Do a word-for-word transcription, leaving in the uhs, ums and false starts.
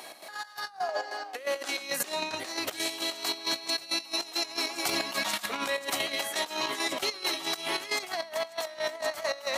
तेरी जिंदगी मेरी जिंदगी है,